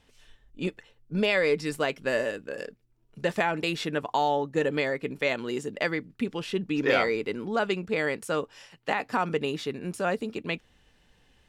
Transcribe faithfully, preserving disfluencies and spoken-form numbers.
you, marriage is like the the the foundation of all good American families, and every people should be married yeah. and loving parents. So that combination, and so I think it makes